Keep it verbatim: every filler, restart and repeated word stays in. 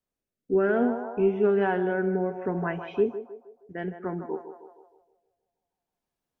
Well, usually I learn more from my feet than from books.